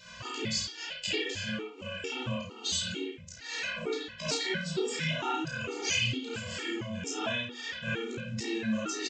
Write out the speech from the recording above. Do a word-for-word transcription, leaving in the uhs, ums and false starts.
Ups, geht immer los. Und es gibt so viele andere verschiedene Verfügungen sein, die man sich